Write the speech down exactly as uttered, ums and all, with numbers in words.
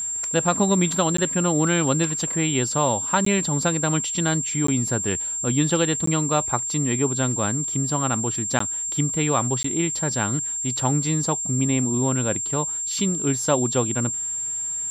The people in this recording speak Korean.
네, 박홍근 민주당 원내대표는 오늘 원내대책회의에서 한일 정상회담을 추진한 주요 인사들 어, 윤석열 대통령과 박진 외교부 장관, 김성한 안보실장, 김태효 안보실 일 차장, 정진석 국민의힘 의원을 가리켜 신을사오적이라는